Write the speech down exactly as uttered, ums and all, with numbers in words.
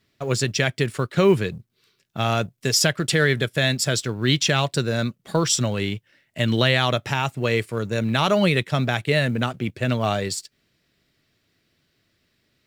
that was ejected for COVID. Uh, the Secretary of Defense has to reach out to them personally and lay out a pathway for them not only to come back in, but not be penalized